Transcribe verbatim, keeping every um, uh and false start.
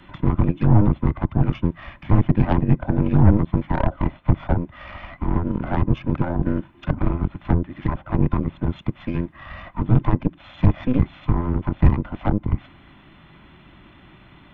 Religion des der katholischen Kirche, die heilige Religion, das ist ja auch Reste von ähm, heidnischen Glauben, äh, sozusagen, die sich auf Kannibalismus beziehen. Also da gibt es sehr vieles, äh, was sehr interessant ist.